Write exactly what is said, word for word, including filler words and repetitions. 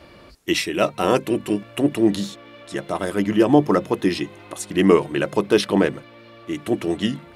Et Sheila a un tonton, tonton Guy, qui apparaît régulièrement pour la protéger, parce qu'il est mort, mais la protège quand même. Et tonton Guy